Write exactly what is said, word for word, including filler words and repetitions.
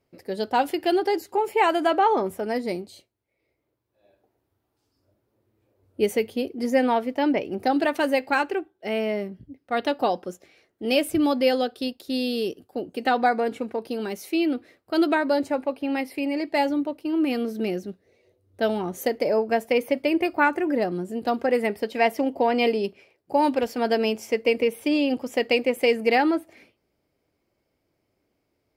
Porque eu já tava ficando até desconfiada da balança, né, gente? E esse aqui, dezenove também. Então, para fazer quatro é, porta-copos, nesse modelo aqui que, que tá o barbante um pouquinho mais fino, quando o barbante é um pouquinho mais fino, ele pesa um pouquinho menos mesmo. Então, ó, eu gastei setenta e quatro gramas. Então, por exemplo, se eu tivesse um cone ali com aproximadamente setenta e cinco, setenta e seis gramas,